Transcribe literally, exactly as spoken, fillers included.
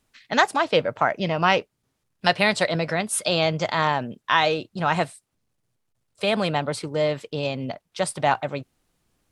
And that's my favorite part. You know, my, my parents are immigrants, and um, I, you know, I have family members who live in just about every